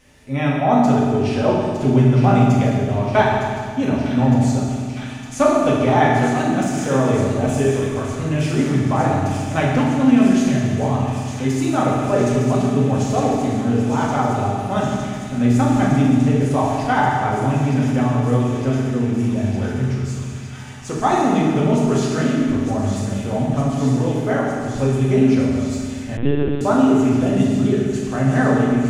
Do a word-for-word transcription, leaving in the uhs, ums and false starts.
and onto the quiz show to win the money to get the dog back. You know, normal stuff. Some of the gags are unnecessarily aggressive or cartoonish or even violent, and I don't really understand why. They seem out of place when much of the more subtle humor is laugh out loud funny, and they sometimes even take us off track by winding us down a road that doesn't really lead anywhere interesting. Surprisingly, the most restrained performance in the film comes from Will Ferrell, who plays the game show host, and it is funny as he's been in years, primarily because